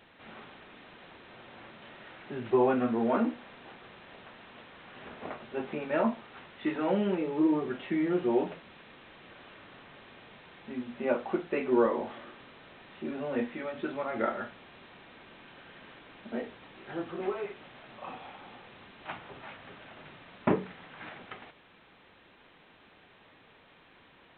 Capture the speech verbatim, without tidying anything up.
This is boa number one, the female. She's only a little over two years old. You can see how quick they grow. She was only a few inches when I got her. Alright, her put away.